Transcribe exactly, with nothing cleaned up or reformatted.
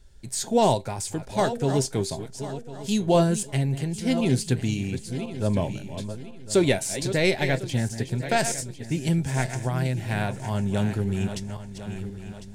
Squall, Gosford Park, the list goes on. He was and continues to be the moment. So yes, today I got the chance to confess the impact Ryan had on younger me.